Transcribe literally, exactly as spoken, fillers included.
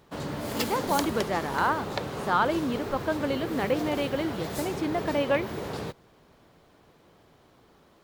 இதான் பாண்டி பஜாரா? சாலையின் இரு பக்கங்களிலும் நடைமேடைகளில் எத்தனை சின்ன கடைகள்!